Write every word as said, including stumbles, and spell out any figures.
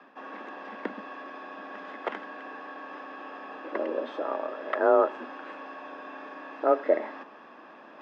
Bring this all out. Okay.